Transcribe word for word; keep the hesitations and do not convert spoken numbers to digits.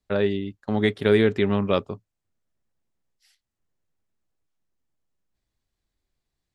Y como que quiero divertirme un rato.